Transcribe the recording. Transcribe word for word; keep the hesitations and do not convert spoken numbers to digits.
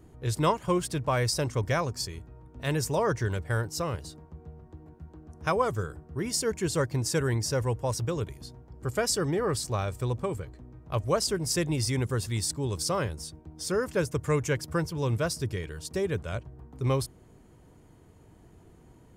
is not hosted by a central galaxy and is larger in apparent size. However, researchers are considering several possibilities. Professor Miroslav Filipovic of Western Sydney's University School of Science served as the project's principal investigator, stated that the most